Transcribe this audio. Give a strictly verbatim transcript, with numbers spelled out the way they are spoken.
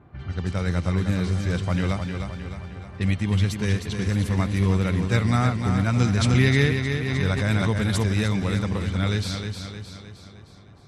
la capital de Cataluña, es la ciudad española. Emitimos este especial informativo de la linterna, culminando el despliegue de la cadena COPE en este día con cuarenta profesionales